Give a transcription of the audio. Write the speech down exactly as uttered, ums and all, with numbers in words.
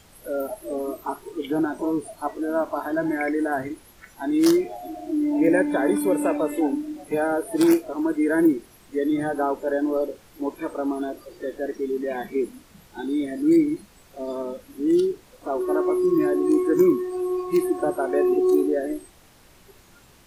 जन आक्रोश आपल्याला पाहायला मिळालेला आहे आणि गेल्या चाळीस वर्षापासून ह्या श्री अहमद इराणी यांनी ह्या गावकऱ्यांवर मोठ्या प्रमाणात अत्याचार केलेले आहेत आणि यांनी ही सावकारापासून मिळालेली जमीन ही सुद्धा ताब्यात घेतलेली आहे।